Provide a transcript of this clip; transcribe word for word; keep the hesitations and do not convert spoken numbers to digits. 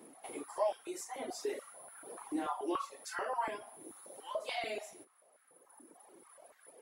and you crawl your sandwich there. Now I want you to turn around, walk your ass